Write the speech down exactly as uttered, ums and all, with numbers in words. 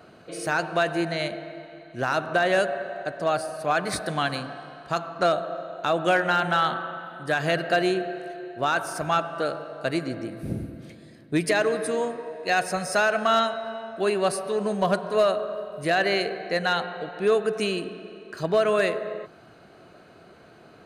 શાકભાજીને લાભદાયક અથવા સ્વાદિષ્ટ માની ફક્ત અવગણના જાહેર કરી વાત સમાપ્ત કરી દીધી. વિચારું છું કે આ સંસારમાં કોઈ વસ્તુનું મહત્ત્વ જ્યારે તેના ઉપયોગથી ખબર હોય